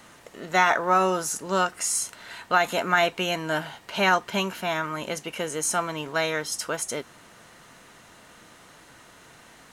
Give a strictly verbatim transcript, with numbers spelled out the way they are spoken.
that rose looks like it might be in the pale pink family is because there's so many layers twisted.